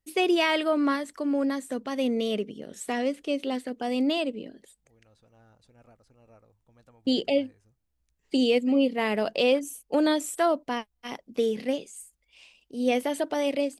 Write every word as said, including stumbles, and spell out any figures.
Sería algo más como una sopa de nervios. ¿Sabes qué es la sopa de nervios? Uy, no, suena, suena raro, suena raro. Coméntame un Sí, poquito más es, de eso. sí, es muy raro. Es una sopa de res. Y esa sopa de res